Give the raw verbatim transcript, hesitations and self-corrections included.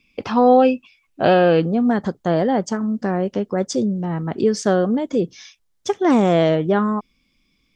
thôi. ờ, nhưng mà thực tế là trong cái cái quá trình mà mà yêu sớm đấy thì chắc là do